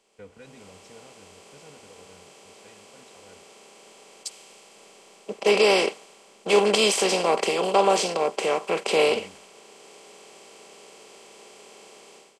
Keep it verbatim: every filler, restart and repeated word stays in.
내가 브랜딩을 런칭을 하든 회사를 들어가든 그 자리를 빨리 잡아야겠지. 되게 용기 있으신 것 같아요. 용감하신 것 같아요. 그렇게 음.